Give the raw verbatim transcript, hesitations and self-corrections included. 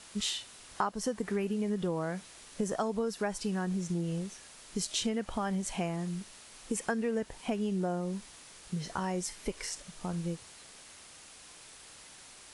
Opposite the grating in the door, his elbows resting on his knees, his chin upon his hand, his underlip hanging low, and his eyes fixed upon Vic.